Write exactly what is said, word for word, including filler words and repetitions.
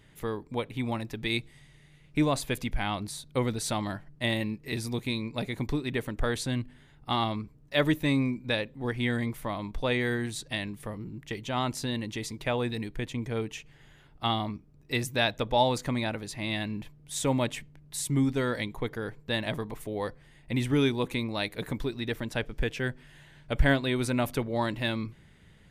for what he wanted to be. He lost fifty pounds over the summer and is looking like a completely different person. Um, everything that we're hearing from players and from Jay Johnson and Jason Kelly, the new pitching coach, um, is that the ball is coming out of his hand so much smoother and quicker than ever before. And he's really looking like a completely different type of pitcher. Apparently it was enough to warrant him